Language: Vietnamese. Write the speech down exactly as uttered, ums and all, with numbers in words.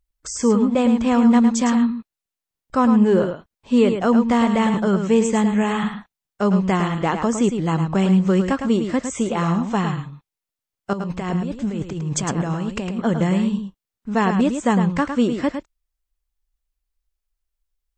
xuống đem theo năm trăm con ngựa. Hiện ông ta đang ở Vejanra. Ông ta đã có dịp làm quen với các vị khất sĩ áo vàng. Ông ta biết về tình trạng đói kém ở đây, và biết rằng các vị khất